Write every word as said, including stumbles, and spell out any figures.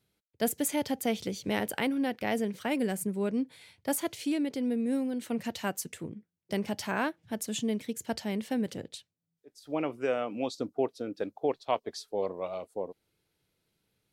Dass bisher tatsächlich mehr als hundert Geiseln freigelassen wurden, das hat viel mit den Bemühungen von Katar zu tun. Denn Katar hat zwischen den Kriegsparteien vermittelt. It's one of the most important and core topics for, uh, for